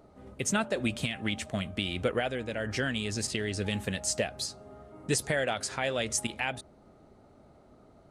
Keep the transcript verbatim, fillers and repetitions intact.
It's not that we can't reach point B, but rather that our journey is a series of infinite steps. This paradox highlights the absence